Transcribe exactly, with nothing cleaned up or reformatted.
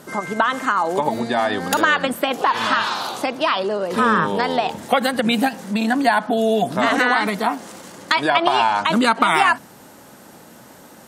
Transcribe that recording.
ของที่บ้านเขาก็ของคุณยายอยู่ก็มาเป็นเซตแบบผักเซตใหญ่เลยนั่นแหละเพราะฉะนั้นจะมีทั้งมีน้ำยาปูเขาเรียกว่าอะไรจ๊ะน้ำยาป่าน้ำยาป่า